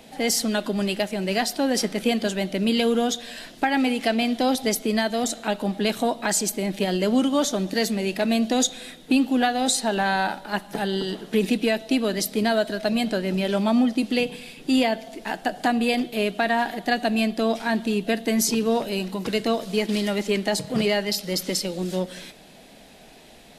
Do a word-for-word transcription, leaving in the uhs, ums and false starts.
Es una comunicación de gasto de setecientos veinte mil euros para medicamentos destinados al complejo asistencial de Burgos. Son tres medicamentos vinculados a la, a, al principio activo destinado a tratamiento de mieloma múltiple y a, a, también eh, para tratamiento antihipertensivo, en concreto diez mil novecientas unidades de este segundo